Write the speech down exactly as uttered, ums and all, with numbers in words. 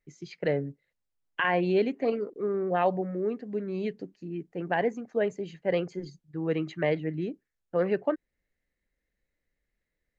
que se escreve. Aí ele tem um álbum muito bonito, que tem várias influências diferentes do Oriente Médio ali, então eu recomendo.